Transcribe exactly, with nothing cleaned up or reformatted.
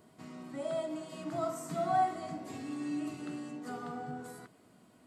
Venimos hoy bendito.